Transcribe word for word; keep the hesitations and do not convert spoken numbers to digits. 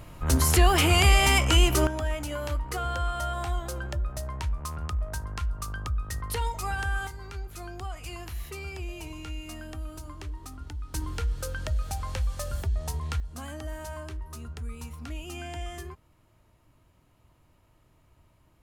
I'm still here even when you're gone. Don't run from what you feel. My love, you breathe me in.